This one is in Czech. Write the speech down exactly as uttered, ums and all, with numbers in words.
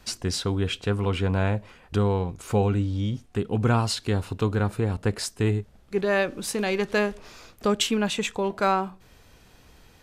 Ty jsou ještě vložené do folií, ty obrázky a fotografie a texty. Kde si najdete to, čím naše školka